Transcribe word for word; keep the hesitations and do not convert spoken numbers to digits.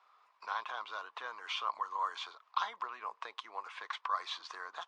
Nine times out of ten, there's something where the lawyer says, I really don't think you want to fix prices there. That